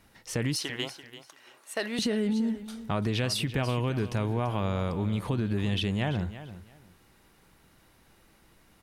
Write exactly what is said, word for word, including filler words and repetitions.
Salut Sylvie. Salut Jérémy. Alors déjà, super heureux de t'avoir euh, au micro de Devient Génial.